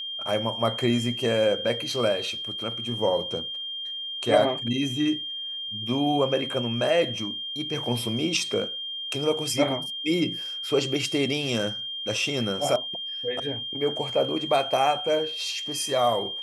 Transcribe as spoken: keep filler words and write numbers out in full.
Aí uma, uma crise que é backslash, pro Trump de volta, que é a Aham, crise do americano médio hiperconsumista que não vai conseguir aham, consumir suas besteirinhas da China, sabe? aham. Pois é. Meu cortador de batata especial.